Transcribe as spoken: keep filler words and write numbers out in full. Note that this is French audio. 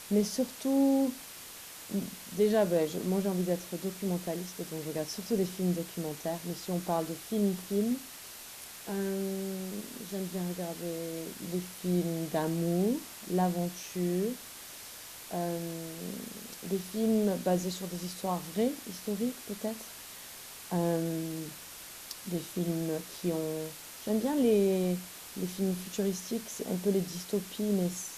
Mais surtout, déjà, ben, je, moi j'ai envie d'être documentaliste, donc je regarde surtout des films documentaires. Mais si on parle de film-film, euh, j'aime bien regarder des films d'amour, l'aventure, euh, des films basés sur des histoires vraies, historiques peut-être, euh, des films qui ont... J'aime bien les, les films futuristiques, c'est un peu les dystopies, mais